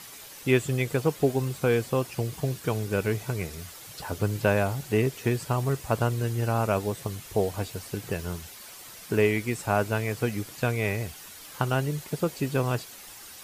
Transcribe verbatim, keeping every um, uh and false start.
예수님께서 복음서에서 중풍병자를 향해 작은 자야 내 죄사함을 받았느니라 라고 선포하셨을 때는 레위기 사 장에서 육 장에 하나님께서 지정하신